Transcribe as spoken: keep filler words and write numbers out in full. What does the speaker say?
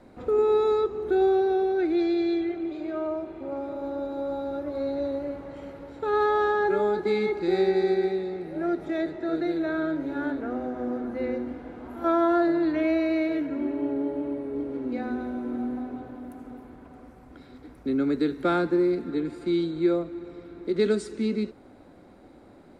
L'oggetto della mia lode, alleluia. Nel nome del Padre, del Figlio e dello Spirito